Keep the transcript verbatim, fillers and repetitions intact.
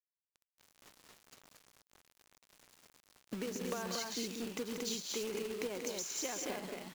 Без башки три четыре пять всякое.